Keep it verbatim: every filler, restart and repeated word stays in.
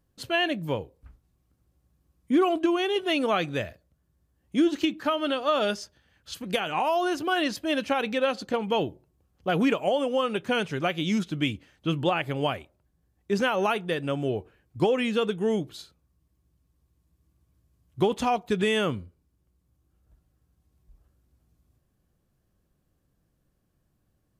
Hispanic vote. You don't do anything like that. You just keep coming to us, got all this money to spend to try to get us to come vote. Like we the only one in the country, like it used to be, just black and white. It's not like that no more. Go to these other groups. Go talk to them.